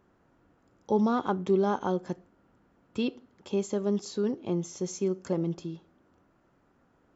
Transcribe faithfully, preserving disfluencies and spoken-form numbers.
Umar Abdullah Al Khatib Kesavan Soon and Cecil Clementi